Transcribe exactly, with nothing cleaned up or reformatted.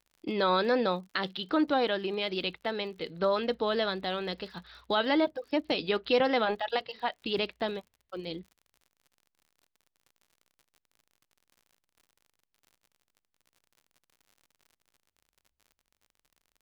No, no, no. Aquí con tu aerolínea directamente. ¿Dónde puedo levantar una queja? O háblale a tu jefe. Yo quiero levantar la queja directamente con él.